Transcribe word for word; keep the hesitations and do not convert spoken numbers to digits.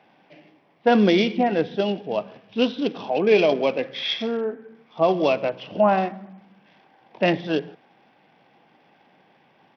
在每一天的生活，只是考虑了我的吃和我的穿，但是